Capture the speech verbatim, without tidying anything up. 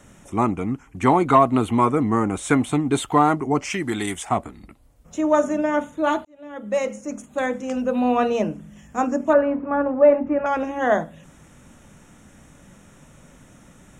London, Joy Gardner's mother, Myrna Simpson, described what she believes happened. She was in her flat in her bed six thirty in the morning, and the policeman went in on her.